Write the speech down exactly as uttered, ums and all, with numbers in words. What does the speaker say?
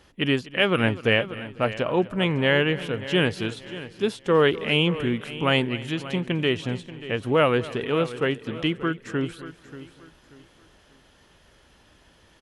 It is evident that, like the opening narratives of Genesis, this story aimed to explain existing conditions as well as to illustrate the deeper truths